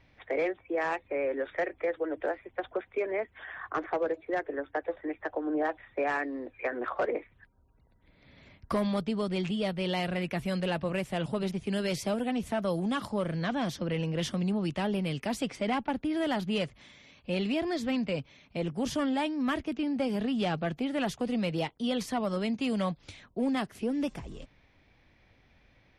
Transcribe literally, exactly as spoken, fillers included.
transferencias, eh, los ERTES, bueno, todas estas cuestiones han favorecido a que los datos en esta comunidad sean, sean mejores. Con motivo del Día de la Erradicación de la Pobreza, el jueves diecinueve se ha organizado una jornada sobre el ingreso mínimo vital en el CASIC. Será a partir de las diez. El viernes veinte, el curso online Marketing de Guerrilla a partir de las cuatro y media. Y el sábado veintiuno, una acción de calle.